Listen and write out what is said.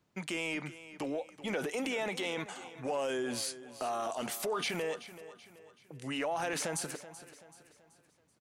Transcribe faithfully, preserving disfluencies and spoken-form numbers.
game, the you know, the Indiana game was uh, unfortunate. We all had a sense of